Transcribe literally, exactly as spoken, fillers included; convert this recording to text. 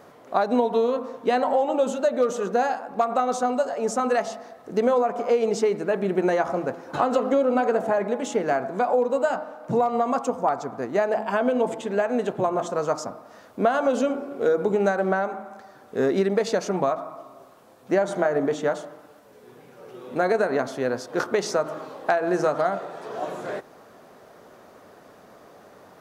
Aydın oldu. Yəni onun özü də görürsünüz də, danışanda insan dirək demək olar ki, eyni şeydir də, bir-birinə yaxındır. Ancaq görün nə qədər fərqli bir şeylərdir və orada da planlama çox vacibdir. Yəni həmin o fikirləri necə planlaşdıracaqsan. Mənim özüm, bu günləri mənim iyirmi beş yaşım var. Deyərsiniz mən iyirmi beş yaş. Nə qədər yaşayarız? qırx beş saat, əlli saat, ha?